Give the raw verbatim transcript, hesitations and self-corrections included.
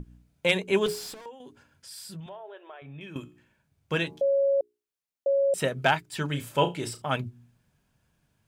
And it was so small and minute, but it set back to refocus on